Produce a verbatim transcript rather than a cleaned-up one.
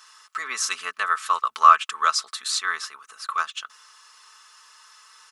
Previously, he had never felt obliged to wrestle too seriously with this question.